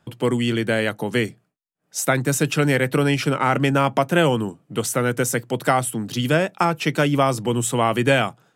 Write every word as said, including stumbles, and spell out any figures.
podporují lidé jako vy. Staňte se členy Retronation Army na Patreonu, dostanete se k podcastům dříve a čekají vás bonusová videa.